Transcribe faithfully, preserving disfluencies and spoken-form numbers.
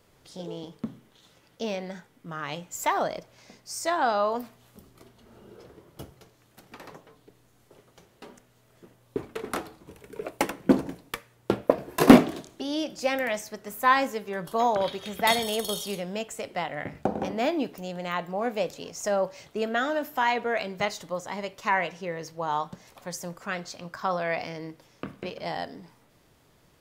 zucchini in my salad. So be generous with the size of your bowl because that enables you to mix it better. And then you can even add more veggies. So the amount of fiber and vegetables, I have a carrot here as well for some crunch and color and um,